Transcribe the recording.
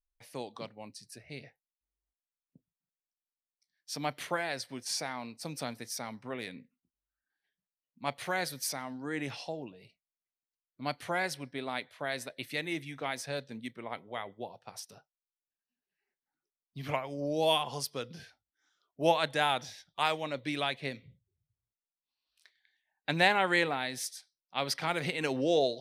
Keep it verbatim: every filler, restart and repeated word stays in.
I thought God wanted to hear. So my prayers would sound, sometimes they'd sound brilliant. My prayers would sound really holy. And my prayers would be like prayers that if any of you guys heard them, you'd be like, wow, what a pastor. You'd be like, what a husband. What a dad. I want to be like him. And then I realized I was kind of hitting a wall